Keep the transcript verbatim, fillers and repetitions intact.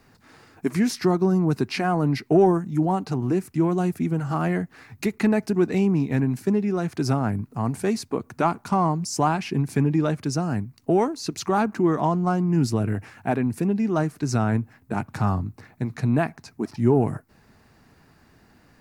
If you're struggling with a challenge or you want to lift your life even higher, get connected with Amy and Infinity Life Design on facebook.com slash Infinity Life Design or subscribe to her online newsletter at infinity life design dot com and connect with your